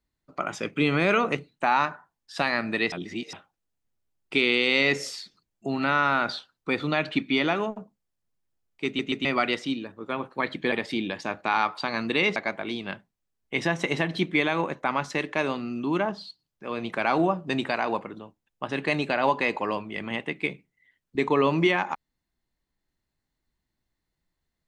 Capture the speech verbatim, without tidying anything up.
Para ser primero está San Andrés, que es unas, pues un archipiélago que tiene varias islas. Un archipiélago de varias islas. O sea, está San Andrés, está Catalina. Esa, ese archipiélago está más cerca de Honduras, o de Nicaragua, de Nicaragua, perdón. Más cerca de Nicaragua que de Colombia. Imagínate que de Colombia